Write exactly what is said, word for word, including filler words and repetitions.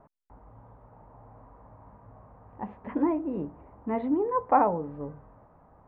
Останови, нажми на паузу.